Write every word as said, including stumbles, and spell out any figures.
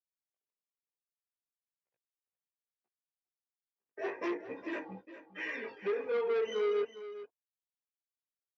There's no way you